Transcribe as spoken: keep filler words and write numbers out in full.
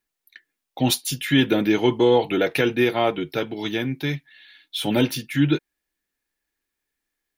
Constitué d'un des rebords de la caldeira de Taburiente, son altitude